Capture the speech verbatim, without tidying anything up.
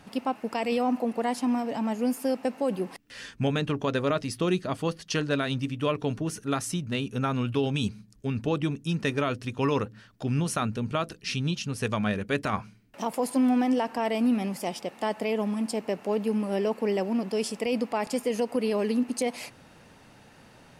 Echipa cu care eu am concurat și am, am ajuns pe podiu. Momentul cu adevărat istoric a fost cel de la individual compus la Sydney în anul două mii. Un podium integral tricolor, cum nu s-a întâmplat și nici nu se va mai repeta. A fost un moment la care nimeni nu se aștepta, trei românce pe podium, locurile unu, doi și trei, după aceste jocuri olimpice.